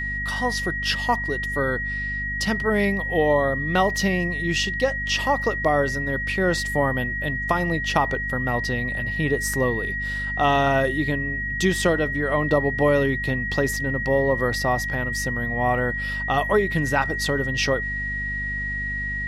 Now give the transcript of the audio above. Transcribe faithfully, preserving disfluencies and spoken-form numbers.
calls for chocolate for tempering or melting. You should get chocolate bars in their purest form and, and finely chop it for melting and heat it slowly. Uh, you can do sort of your own double boiler. You can place it in a bowl over a saucepan of simmering water, uh, or you can zap it sort of in short